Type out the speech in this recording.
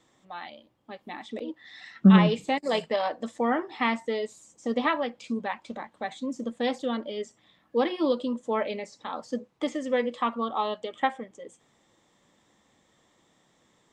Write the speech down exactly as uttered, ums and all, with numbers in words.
my like matchmate, mm-hmm. I sent like the the forum has this, so they have like two back-to-back questions. So the first one is, what are you looking for in a spouse? So this is where they talk about all of their preferences.